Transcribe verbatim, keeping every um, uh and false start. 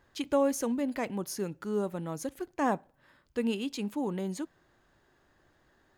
Chị tôi sống bên cạnh một xưởng cưa và nó rất phức tạp. Tôi nghĩ chính phủ nên giúp